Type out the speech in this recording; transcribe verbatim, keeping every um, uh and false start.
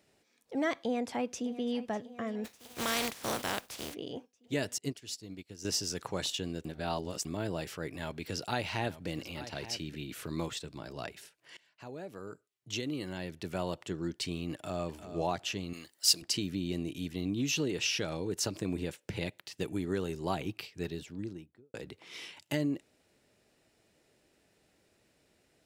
I'm not anti-T V, but I'm mindful about T V. Yeah, it's interesting because this is a question that evaluates in my life right now because I have been anti-T V for most of my life. However, Jenny and I have developed a routine of watching some T V in the evening, usually a show. It's something we have picked that we really like, that is really good. And